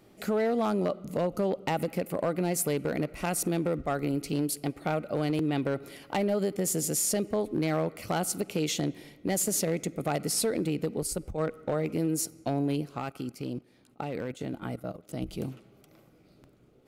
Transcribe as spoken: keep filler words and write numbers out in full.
Career-long vocal advocate for organized labor and a past member of bargaining teams and proud O N A member, I know that this is a simple, narrow classification necessary to provide the certainty that will support Oregon's only hockey team. I urge and I vote. Thank you.